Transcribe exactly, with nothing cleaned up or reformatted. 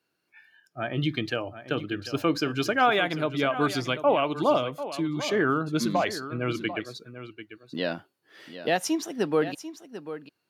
Uh, and you can tell, uh, tell the difference. Tell. The folks that were just like, oh, yeah, I can help you out, versus like, oh, I would love to share this advice. And there was a big difference. And there was a big difference. Yeah. Yeah. Yeah. It seems like the board. It seems like the board.